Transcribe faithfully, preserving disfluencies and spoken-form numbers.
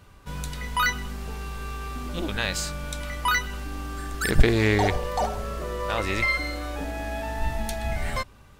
Ooh, nice. Yippee. That was easy.